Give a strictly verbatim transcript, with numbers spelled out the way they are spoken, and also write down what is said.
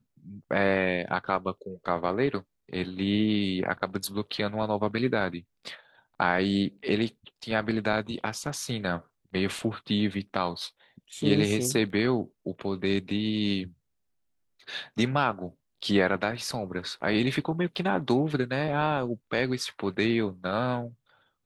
é, acaba com o cavaleiro, ele acaba desbloqueando uma nova habilidade. Aí ele tinha a habilidade assassina, meio furtiva e tal. E Sim, ele sim. recebeu o poder de, de mago, que era das sombras. Aí ele ficou meio que na dúvida, né? Ah, eu pego esse poder ou não?